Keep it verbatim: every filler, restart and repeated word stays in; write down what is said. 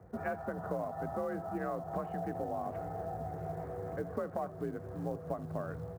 Pets and co-op. It's always, you know, pushing people off. It's quite possibly the most fun part.